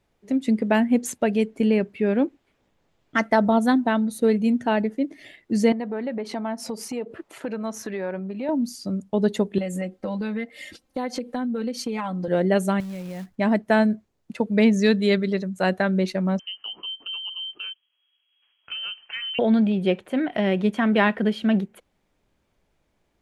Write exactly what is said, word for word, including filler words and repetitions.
Çünkü ben hep spagettiyle yapıyorum. Hatta bazen ben bu söylediğin tarifin üzerine böyle beşamel sosu yapıp fırına sürüyorum, biliyor musun? O da çok lezzetli oluyor ve gerçekten böyle şeyi andırıyor, lazanyayı. Ya hatta çok benziyor diyebilirim zaten beşamel. Onu diyecektim. Ee, geçen bir arkadaşıma gittim.